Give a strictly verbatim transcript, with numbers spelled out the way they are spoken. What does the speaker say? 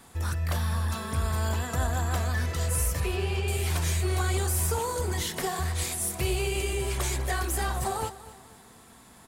Пока спи, мое солнышко, спи, там за